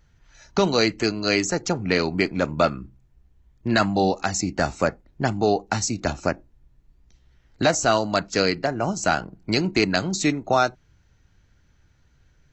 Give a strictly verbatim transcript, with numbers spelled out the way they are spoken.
Có người từ người ra trong lều miệng lẩm bẩm: Nam mô A Di Đà Phật, Nam mô A Di Đà Phật. Lát sau mặt trời đã ló dạng, những tia nắng xuyên qua